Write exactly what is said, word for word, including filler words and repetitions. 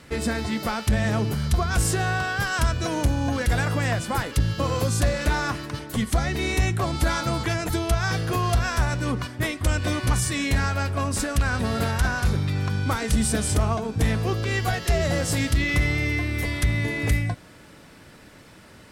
de papel passando. E a galera conhece, vai. Ou será que vai me encontrar no canto acuado enquanto passeava com seu namorado? Mas isso é só o tempo que vai decidir.